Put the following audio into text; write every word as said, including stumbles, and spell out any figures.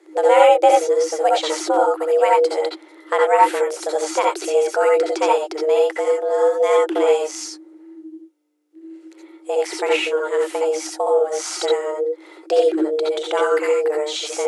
The very business of which you spoke when you entered had reference to the steps he is going to take to make them learn their place. The expression on her face, always stern, deepened into dark anger as she said,